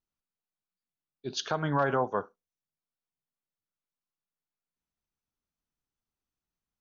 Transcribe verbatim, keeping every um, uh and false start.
It's coming right over.